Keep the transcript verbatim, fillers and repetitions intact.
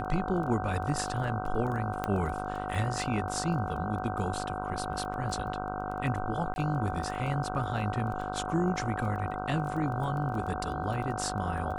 People were by this time pouring forth, as he had seen them with the Ghost of Christmas Present, and walking with his hands behind him, Scrooge regarded everyone with a delighted smile,